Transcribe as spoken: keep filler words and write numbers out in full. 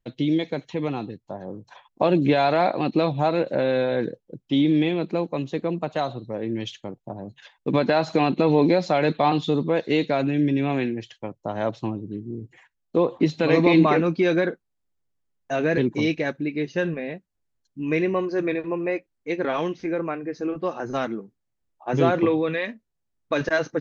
Team में इकट्ठे बना देता है वो। और ग्यारह मतलब हर टीम में मतलब कम से कम पचास रुपए इन्वेस्ट करता है। तो पचास का मतलब हो गया साढ़े पाँच सौ रुपये एक आदमी मिनिमम इन्वेस्ट करता है, आप समझ लीजिए। तो इस तरह मतलब के अब इनके। मानो कि अगर अगर बिल्कुल। एक एप्लीकेशन में मिनिमम से मिनिमम में एक, एक राउंड फिगर मान के चलो तो हजार लोग हजार बिल्कुल। लोगों ने पचास